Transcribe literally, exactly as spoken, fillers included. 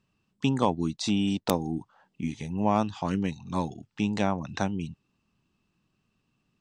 邊個會知道愉景灣海明路邊間雲吞麵